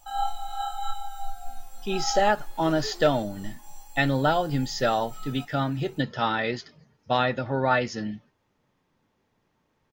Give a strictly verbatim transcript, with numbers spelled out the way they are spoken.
He sat on a stone and allowed himself to become hypnotized by the horizon.